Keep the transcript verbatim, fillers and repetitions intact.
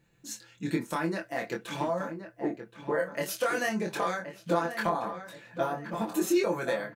You can find them at guitar, at guitar, at starland guitar dot com. Um, hope to see you over there.